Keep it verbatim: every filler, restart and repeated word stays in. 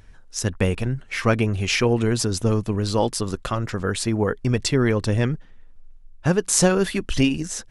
said Bacon, shrugging his shoulders as though the results of the controversy were immaterial to him. "Have it so, if you please.